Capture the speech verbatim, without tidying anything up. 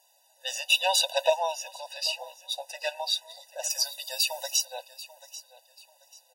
Les étudiants se préparant à ces professions sont également soumis à ces obligations vaccinales.